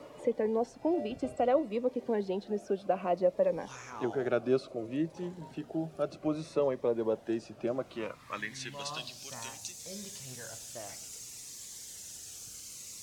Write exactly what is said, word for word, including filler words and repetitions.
aceitando o nosso convite e estar ao vivo aqui com a gente no estúdio da Rádio Paraná. Eu que agradeço o convite e fico à disposição aí para debater esse tema que é, além de ser bastante importante,